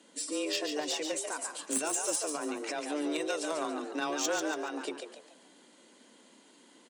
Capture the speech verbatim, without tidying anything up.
zmniejsza dla siebie stawki. Zastosowanie klauzul niedozwolonych nałożyłem na banki